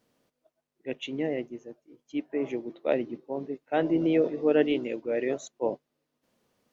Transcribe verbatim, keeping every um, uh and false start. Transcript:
Gacinya yagize ati “Ikipe ije gutwara igikombe kandi niyo ihora ari intego ya Rayon Sports